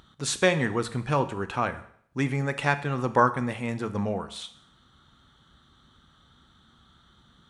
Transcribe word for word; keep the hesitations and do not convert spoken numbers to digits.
The Spaniard was compelled to retire, leaving the captain of the bark in the hands of the Moors.